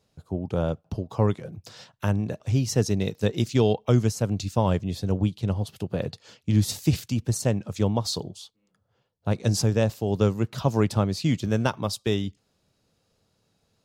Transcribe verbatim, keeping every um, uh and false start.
called uh, Paul Corrigan, and he says in it that if you're over seventy-five and you're spend a week in a hospital bed, you lose fifty percent of your muscles. Like, and so therefore the recovery time is huge. And then that must be